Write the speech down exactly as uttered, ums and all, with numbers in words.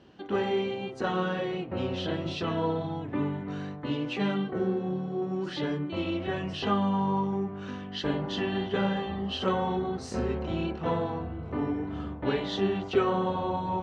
堆在你身受辱，你全无神的忍受，甚至忍受死的痛苦，为是救。